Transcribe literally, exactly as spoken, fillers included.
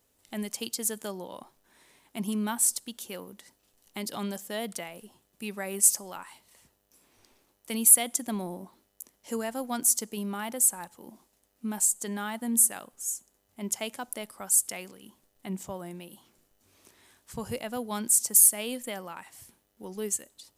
and the teachers of the law, and he must be killed, and on the third day be raised to life." Then he said to them all, "Whoever wants to be my disciple must deny themselves and take up their cross daily and follow me. For whoever wants to save their life will lose it,